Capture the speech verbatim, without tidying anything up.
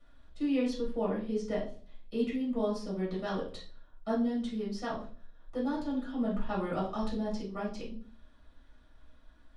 Two years before his death Adrian Borlsover developed, unknown to himself, the not uncommon power of automatic writing.